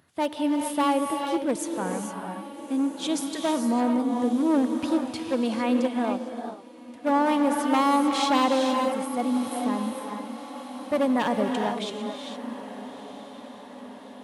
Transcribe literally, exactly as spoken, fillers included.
I came inside the keeper's farm, and just at that moment the moon peeped from behind a hill, throwing its long shadow as the setting sun, but in the other direction.